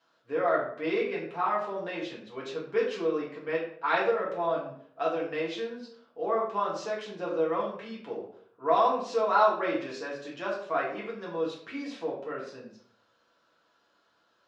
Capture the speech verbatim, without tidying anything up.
There are big and powerful nations which habitually commit either upon other nations or upon sections of their own people wrongs so outrageous as to justify even the most peaceful persons